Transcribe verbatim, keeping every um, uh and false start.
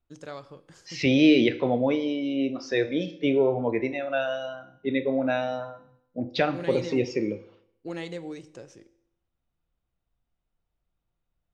el trabajo. Sí, y es como muy, no sé, místico, como que tiene una, tiene como una, un charm, Un por aire, así decirlo. un aire budista, sí.